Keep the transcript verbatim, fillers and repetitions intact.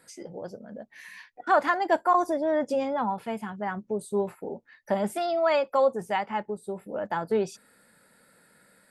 死或什么的。还有他那个钩子就是今天让我非常非常不舒服，可能是因为钩子实在太不舒服了，导致于